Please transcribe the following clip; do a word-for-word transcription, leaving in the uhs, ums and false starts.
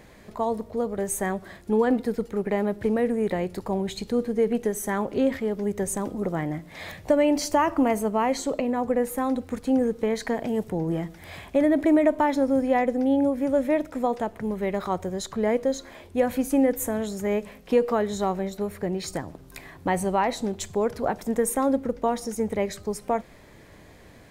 Protocolo de colaboração no âmbito do programa Primeiro Direito com o Instituto de Habitação e Reabilitação Urbana. Também em destaque, mais abaixo, a inauguração do Portinho de Pesca em Apulia. Ainda na primeira página do Diário do Minho, Vila Verde que volta a promover a Rota das Colheitas e a Oficina de São José que acolhe jovens do Afeganistão. Mais abaixo, no desporto, a apresentação de propostas entregues pelo Sport.